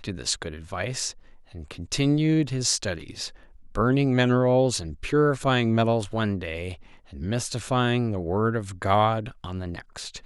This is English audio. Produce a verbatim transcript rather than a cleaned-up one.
to this good advice and continued his studies, burning minerals and purifying metals one day and mystifying the Word of God on the next.